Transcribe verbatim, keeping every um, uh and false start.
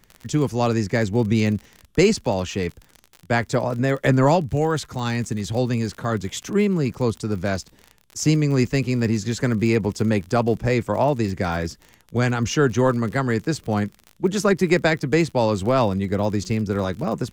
too, if a lot of these guys will be in baseball shape. Back to and they're and they're all Boris clients, and he's holding his cards extremely close to the vest, seemingly thinking that he's just going to be able to make double pay for all these guys. When I'm sure Jordan Montgomery at this point would just like to get back to baseball as well. And you got all these teams that are like, well, this